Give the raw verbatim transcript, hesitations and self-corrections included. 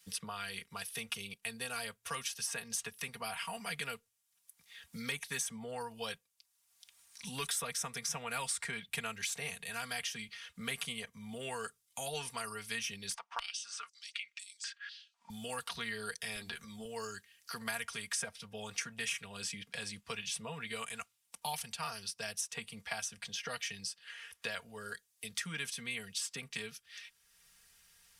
It's my my thinking. And then I approach the sentence to think about how am I going to make this more what looks like something someone else could can understand. And I'm actually making it more, all of my revision is the process of making things more clear and more grammatically acceptable and traditional, as you as you put it just a moment ago. And oftentimes that's taking passive constructions that were intuitive to me or instinctive